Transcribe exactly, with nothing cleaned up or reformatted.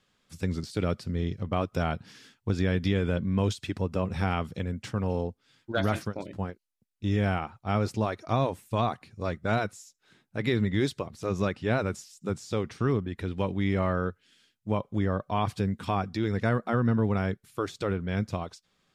The things that stood out to me about that was the idea that most people don't have an internal reference, reference point. point. Yeah. I was like, oh, fuck. Like that's, that gave me goosebumps. I was like, yeah, that's, that's so true, because what we are, what we are often caught doing. Like I, I remember when I first started Man Talks,